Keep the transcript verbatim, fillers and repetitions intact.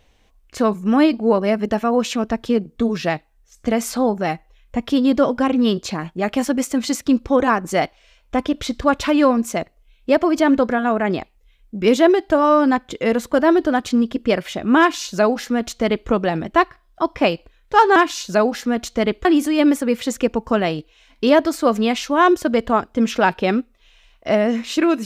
co w mojej głowie wydawało się takie duże, stresowe, takie nie do ogarnięcia, jak ja sobie z tym wszystkim poradzę, takie przytłaczające. Ja powiedziałam, dobra Laura, nie. Bierzemy to, na, rozkładamy to na czynniki pierwsze. Masz, załóżmy, cztery problemy, tak? Okej, okay. To masz, załóżmy, cztery. Analizujemy sobie wszystkie po kolei. I ja dosłownie szłam sobie to, tym szlakiem e, wśród